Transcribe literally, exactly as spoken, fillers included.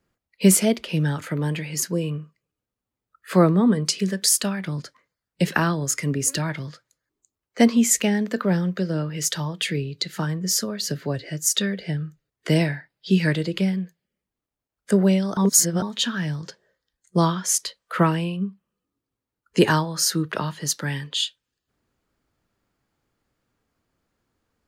His head came out from under his wing. For a moment he looked startled, if owls can be startled. Then he scanned the ground below his tall tree to find the source of what had stirred him. There, he heard it again. The wail of a small child, lost, crying. The owl swooped off his branch.